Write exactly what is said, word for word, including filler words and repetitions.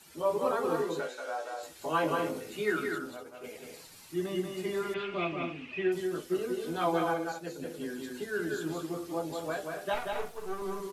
Well, what I would look at finally, tears of a case. You mean tears from tears for fears? No, we're not sniffing the tears. Tears is what one sweat. That, that